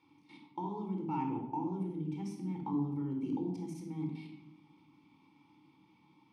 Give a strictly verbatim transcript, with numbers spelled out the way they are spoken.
all over the Bible, all over the New Testament, all over the Old Testament.